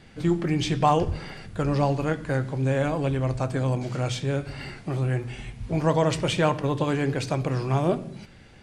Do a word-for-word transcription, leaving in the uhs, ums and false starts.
L'objectiu principal que nosaltres, que com deia, la llibertat i la democràcia, un record especial per a tota la gent que està empresonada,